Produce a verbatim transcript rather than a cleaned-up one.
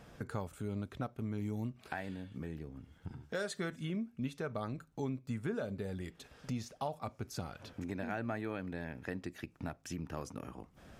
gekauft für eine knappe Million. Eine Million. Ja, es gehört ihm, nicht der Bank. Und die Villa, in der er lebt, die ist auch abbezahlt. Ein Generalmajor in der Rente kriegt knapp siebentausend Euro.